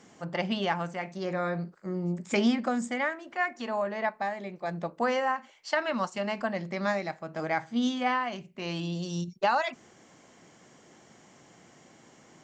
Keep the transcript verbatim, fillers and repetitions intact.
con tres vidas, o sea, quiero mm, seguir con cerámica, quiero volver a pádel en cuanto pueda. Ya me emocioné con el tema de la fotografía, este, y, y ahora